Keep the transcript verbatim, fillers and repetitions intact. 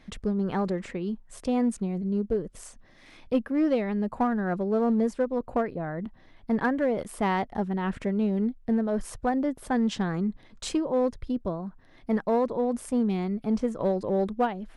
A blooming elder tree stands near the new booths. It grew there in the corner of a little miserable courtyard, and under it sat of an afternoon, in the most splendid sunshine, two old people, an old old seaman and his old old wife.